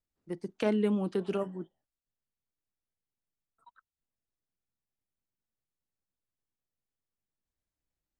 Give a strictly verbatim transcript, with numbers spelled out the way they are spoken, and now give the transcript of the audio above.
بتتكلم وتضرب وت...